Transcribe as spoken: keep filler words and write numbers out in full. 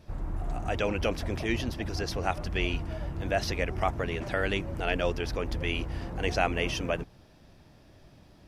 I don't want to jump to conclusions because this will have to be investigated properly and thoroughly, and I know there's going to be an examination by the